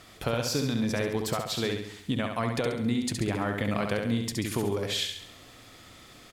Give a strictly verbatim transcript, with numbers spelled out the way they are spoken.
person and is able to actually, you know, I don't need to be arrogant, I don't need to be foolish.